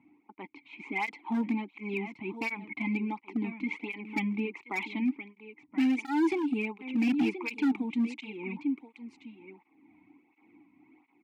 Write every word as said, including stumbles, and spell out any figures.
"But," she said, holding out the newspaper and pretending not to notice the unfriendly expression, "there is news in here which may be of great importance to you."